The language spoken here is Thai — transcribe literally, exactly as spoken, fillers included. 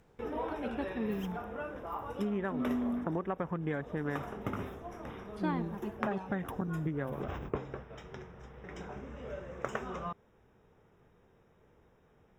ไปเที่ยวทะเลนี่ต้องสมมติเราไปคนเดียวใช่ไหมใช่ค่ะไปไปคนเดียวเหรอ